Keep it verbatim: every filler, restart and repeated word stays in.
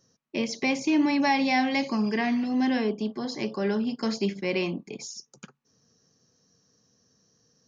Especie muy variable con gran número de tipos ecológicos diferentes.